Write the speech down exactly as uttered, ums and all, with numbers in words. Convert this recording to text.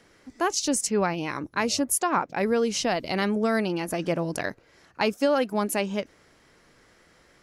that's just who I am. I should stop. I really should. And I'm learning as I get older. I feel like once I hit